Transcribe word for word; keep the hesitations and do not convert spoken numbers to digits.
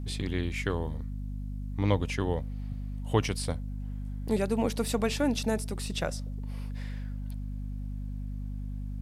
или еще много чего хочется? Ну, я думаю, что все большое начинается только сейчас.